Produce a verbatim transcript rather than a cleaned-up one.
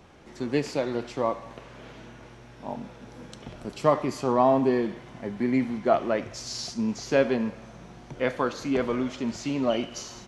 to this side of the truck. Um, the truck is surrounded, I believe we've got like seven F R C Evolution scene lights.